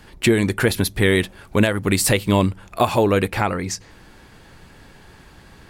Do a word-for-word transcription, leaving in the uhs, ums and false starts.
during the Christmas period when everybody's taking on a whole load of calories.